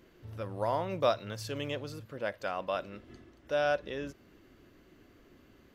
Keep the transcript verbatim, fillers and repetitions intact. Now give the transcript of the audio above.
the wrong button, assuming it was the projectile button. That is